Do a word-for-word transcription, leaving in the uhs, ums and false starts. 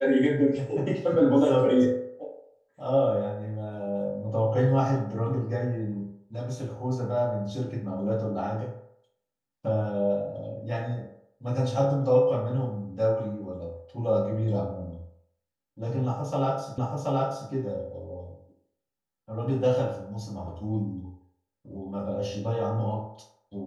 ثاني جدا يكمل بطل بالظبط. الفريق. اه يعني ما متوقعين واحد راجل جاي لابس الخوذه بقى من شركه مقاولات ولا حاجه. ف يعني ما كانش حد متوقع منهم دوري ولا بطوله كبيره عموما. لكن اللي حصل عكس كده. آه، الراجل دخل في الموسم على طول، وما بقاش يضيع نقط،